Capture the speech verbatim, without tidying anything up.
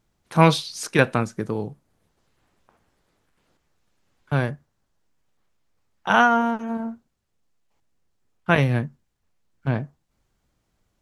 楽し、好きだったんですけど、はい。ああ、はいはい、はい。